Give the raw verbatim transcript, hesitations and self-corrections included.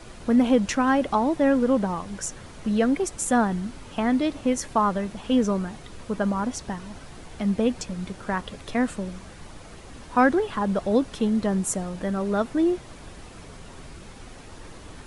When they had tried all their little dogs, the youngest son handed his father the hazelnut with a modest bow, and begged him to crack it carefully. Hardly had the old king done so than a lovely